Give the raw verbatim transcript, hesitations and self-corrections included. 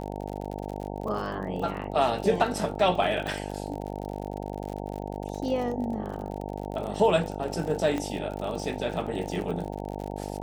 哇呀！啊，就当场告白了。天哪！呃，后来啊，真的在一起了，然后现在他们也结婚了。